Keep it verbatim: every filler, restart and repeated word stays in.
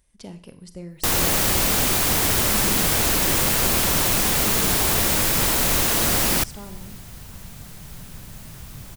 The jacket was there. Starlight.